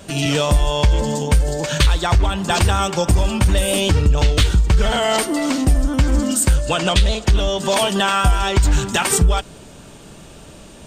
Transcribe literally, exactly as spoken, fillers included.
Yo, I wonder now go complain, no. Girls wanna make love all night, that's what